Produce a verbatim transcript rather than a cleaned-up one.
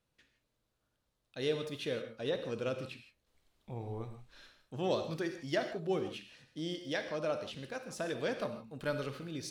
А я им отвечаю, а я Квадратыч. Ого. Вот, ну то есть я Кубович и я Квадратыч. Мне как написали в этом, ну прям даже фамилии